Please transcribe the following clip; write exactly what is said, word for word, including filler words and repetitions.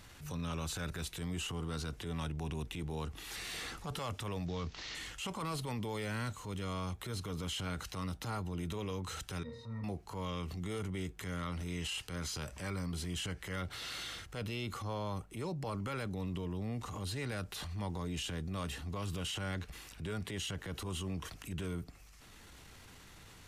Fonnál a szerkesztő műsorvezető Nagybodó Tibor. A tartalomból. Sokan azt gondolják, hogy a közgazdaságtan távoli dolog teleszámokkal, görbékkel és persze elemzésekkel, pedig ha jobban belegondolunk, az élet maga is egy nagy gazdaság, döntéseket hozunk idő